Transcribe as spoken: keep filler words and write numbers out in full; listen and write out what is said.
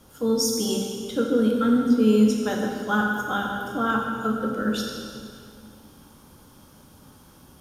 full speed, totally unfazed by the flap, flap, flap of the burst.